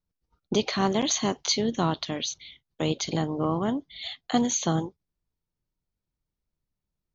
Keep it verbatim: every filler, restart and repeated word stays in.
The Callers had two daughters, Rachel and Gowan, and a son.